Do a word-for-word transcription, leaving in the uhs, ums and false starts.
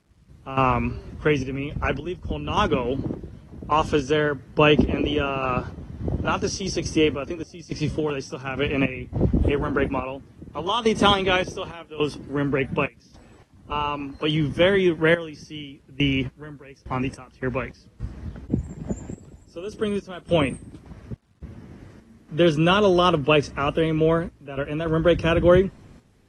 Um, crazy to me. I believe Colnago offers their bike in the, uh, not the C sixty-eight, but I think the C sixty-four, they still have it in a, a rim brake model. A lot of the Italian guys still have those rim brake bikes. Um, but you very rarely see the rim brakes on the top tier bikes. So this brings me to my point. There's not a lot of bikes out there anymore that are in that rim brake category.